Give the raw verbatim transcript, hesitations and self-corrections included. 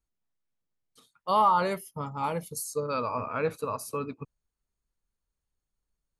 اه عارفها، عارف الص... عرفت العصارة دي كنت.